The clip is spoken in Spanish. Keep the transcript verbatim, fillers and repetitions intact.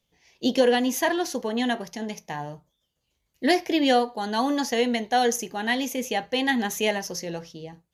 y que organizarlo suponía una cuestión de Estado. Lo escribió cuando aún no se había inventado el psicoanálisis y apenas nacía la sociología.